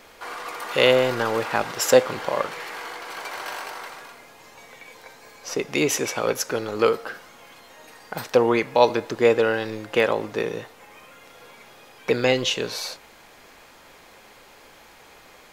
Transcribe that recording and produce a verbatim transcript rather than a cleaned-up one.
And now we have the second part. See, this is how it's gonna look after we bolt it together and get all the dimensions.